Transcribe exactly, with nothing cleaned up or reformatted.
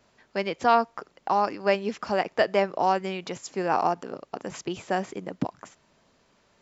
when it's all all when you've collected them all then you just fill up all the all the spaces in the box